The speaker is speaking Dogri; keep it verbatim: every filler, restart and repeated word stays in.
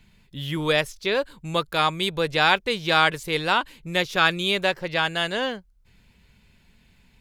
यूऐस्स च मकामी बजार ते यार्ड सेलां नशानियें दा खजाना न।